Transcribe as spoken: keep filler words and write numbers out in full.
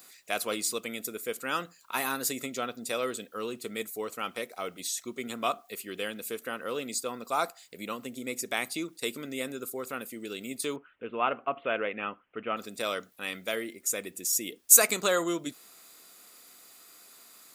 That's why he's slipping into the fifth round. I honestly think Jonathan Taylor is an early to mid fourth round pick. I would be scooping him up if you're there in the fifth round early and he's still on the clock. If you don't think he makes it back to you, take him in the end of the fourth round if you really need to. There's a lot of upside right now for Jonathan Taylor, and I am very excited to see it. Second player we will be